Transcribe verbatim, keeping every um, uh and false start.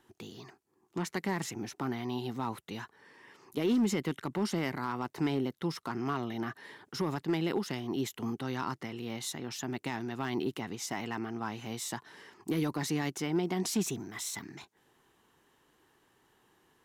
Tiin. Vasta kärsimys panee niihin vauhtia. Ja ihmiset, jotka poseeraavat meille tuskan mallina, suovat meille usein istuntoja ateljeessa, jossa me käymme vain ikävissä elämänvaiheissa ja joka sijaitsee meidän sisimmässämme.